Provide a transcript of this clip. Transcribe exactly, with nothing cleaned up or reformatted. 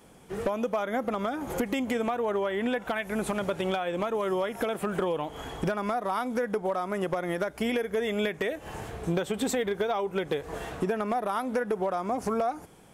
இப்போ வந்து பாருங்கள், இப்போ நம்ம ஃபிட்டிங்க்கு இது மாதிரி ஒரு இன்லெட் கனெக்டர்னு சொன்ன பார்த்தீங்களா, இது மாதிரி ஒரு ஒயிட் கலர் ஃபில்டர் வரும். இதை நம்ம ராங் த்ரெட் போடாமல் இங்கே பாருங்கள், இதாக கீழே இருக்கிறது இன்லெட்டு, இந்த சுவிட்ச் சைடு இருக்கிறது அவுட்லெட்டு. இதை நம்ம ராங் த்ரெட் போடாமல் ஃபுல்லாக